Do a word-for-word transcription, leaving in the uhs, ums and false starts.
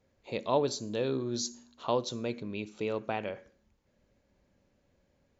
He always knows how to make me feel better.